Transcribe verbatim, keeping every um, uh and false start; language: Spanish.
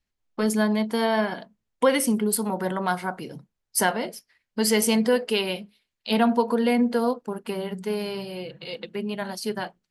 Pues la neta, puedes incluso moverlo más rápido, ¿sabes? O sea, siento que era un poco lento por quererte eh, venir a la ciudad.